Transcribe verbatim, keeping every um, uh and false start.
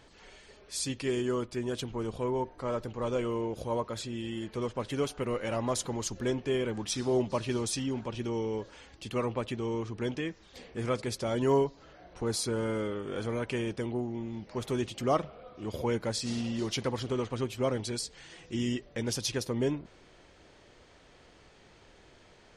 Sí que yo tenía tiempo de juego, cada temporada yo jugaba casi todos los partidos, pero era más como suplente, revulsivo, un partido sí, un partido titular, un partido suplente. Es verdad que este año, pues eh, es verdad que tengo un puesto de titular, yo jugué casi ochenta por ciento de los partidos titulares, entonces, y en estas chicas también.